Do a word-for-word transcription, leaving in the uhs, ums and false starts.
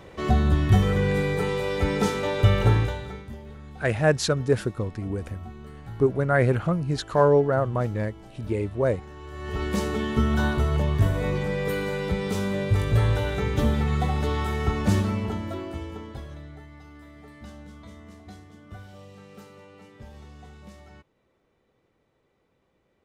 I had some difficulty with him, but when I had hung his coral round my neck, he gave way.